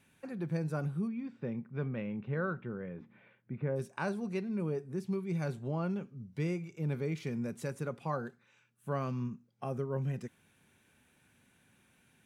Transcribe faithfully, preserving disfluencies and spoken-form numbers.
And it depends on who you think the main character is. Because as we'll get into it, this movie has one big innovation that sets it apart from other romantic